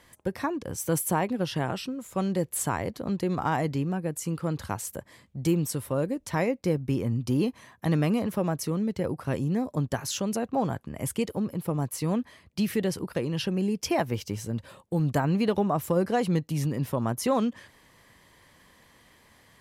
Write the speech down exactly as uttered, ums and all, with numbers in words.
bekannt ist. Das zeigen Recherchen von der Zeit und dem A R D-Magazin Kontraste. Demzufolge teilt der B N D eine Menge Informationen mit der Ukraine und das schon seit Monaten. Es geht um Informationen, die für das ukrainische Militär wichtig sind, um dann wiederum erfolgreich mit diesen Informationen